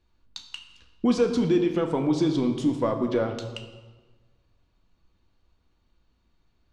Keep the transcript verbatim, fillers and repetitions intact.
Wuse two dey different from Wuse Zone two for Abuja.